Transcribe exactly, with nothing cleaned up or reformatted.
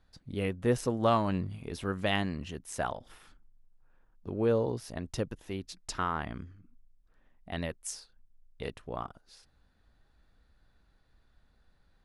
Yea, this alone is revenge itself, the will's antipathy to time, and its it was.